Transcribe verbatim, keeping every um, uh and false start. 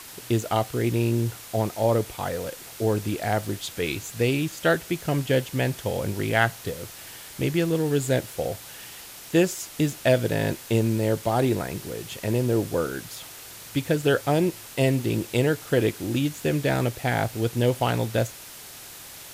is operating on autopilot or the average space, they start to become judgmental and reactive, maybe a little resentful. This is evident in their body language and in their words, because their unending inner critic leads them down a path with no final destination.